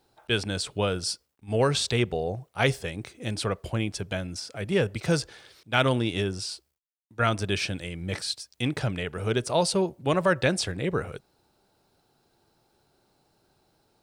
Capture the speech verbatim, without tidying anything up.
business was more stable, I think, and sort of pointing to Ben's idea, because not only is Browns Addition a mixed income neighborhood, it's also one of our denser neighborhoods.